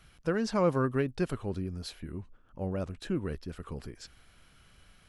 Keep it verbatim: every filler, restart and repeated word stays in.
There is, however, a great difficulty in this view, or rather two great difficulties.